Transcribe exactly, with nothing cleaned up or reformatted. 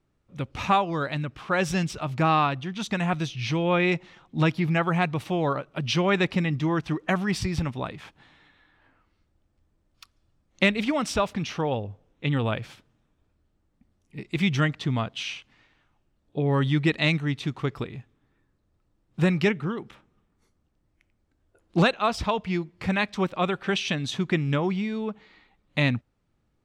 the power and the presence of God, you're just going to have this joy like you've never had before, a joy that can endure through every season of life. And if you want self-control in your life, if you drink too much or you get angry too quickly, then get a group. Let us help you connect with other Christians who can know you and